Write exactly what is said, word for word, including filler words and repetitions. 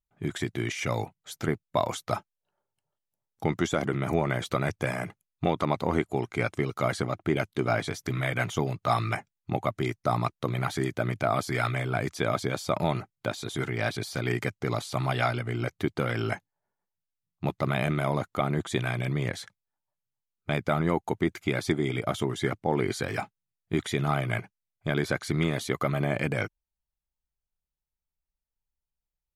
yksityisshow, strippausta. Kun pysähdymme huoneiston eteen, muutamat ohikulkijat vilkaisivat pidättyväisesti meidän suuntaamme, muka piittaamattomina siitä, mitä asiaa meillä itse asiassa on tässä syrjäisessä liiketilassa majaileville tytöille. Mutta me emme olekaan yksinäinen mies. Meitä on joukko pitkiä siviiliasuisia poliiseja, yksi nainen ja lisäksi mies, joka menee edeltä.